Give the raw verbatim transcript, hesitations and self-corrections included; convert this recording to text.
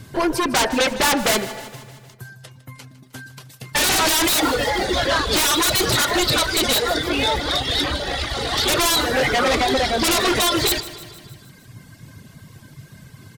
कोणची बातमी ডাক দেন যে আমাদের ছাত্রছাত্রীদের এবং